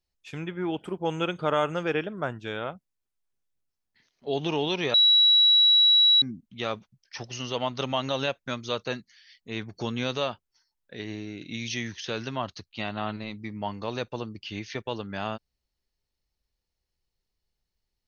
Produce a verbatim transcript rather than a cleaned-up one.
Şimdi bir oturup onların kararını verelim bence ya. Olur olur ya. Ya çok uzun zamandır mangal yapmıyorum zaten. E, bu konuya da e, iyice yükseldim artık. Yani hani bir mangal yapalım, bir keyif yapalım ya.